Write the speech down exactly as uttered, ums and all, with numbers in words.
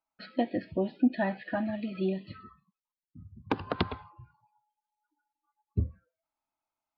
Der Flussbett ist größtenteils kanalisiert.